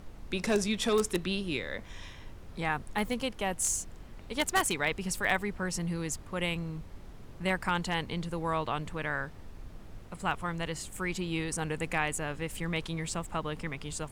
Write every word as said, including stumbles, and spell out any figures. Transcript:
because you chose to be here. Yeah, I think it gets it gets messy, right? Because for every person who is putting their content into the world on Twitter, a platform that is free to use under the guise of if you're making yourself public, you're making yourself